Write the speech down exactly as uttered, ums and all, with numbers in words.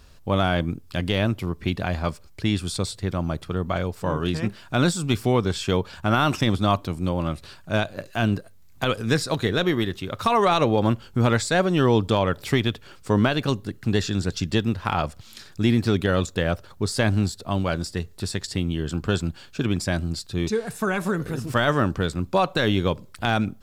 Well, I'm, again, to repeat, I have Please Resuscitate on my Twitter bio for okay. a reason. And this was before this show, and Anne claims not to have known it. Uh, and uh, this, okay, let me read it to you. A Colorado woman who had her seven-year-old daughter treated for medical conditions that she didn't have, leading to the girl's death, was sentenced on Wednesday to sixteen years in prison. Should have been sentenced to... to forever in prison. Forever in prison. But there you go. Um,